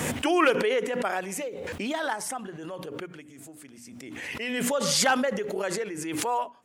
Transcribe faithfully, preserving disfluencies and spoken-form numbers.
Tout le pays était paralysé. Il y a l'ensemble de notre peuple qu'il faut féliciter. Il ne faut jamais décourager les efforts